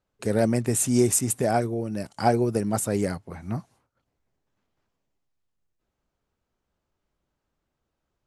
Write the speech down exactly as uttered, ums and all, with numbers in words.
que realmente sí existe algo, en- algo del más allá, pues, ¿no?